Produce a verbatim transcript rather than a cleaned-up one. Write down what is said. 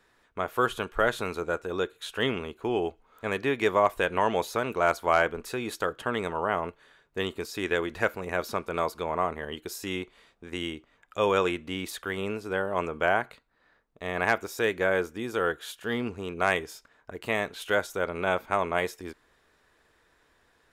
My first impressions are that they look extremely cool, and they do give off that normal sunglass vibe until you start turning them around. Then you can see that we definitely have something else going on here. You can see the O L E D screens there on the back, and I have to say, guys, these are extremely nice. I can't stress that enough, how nice these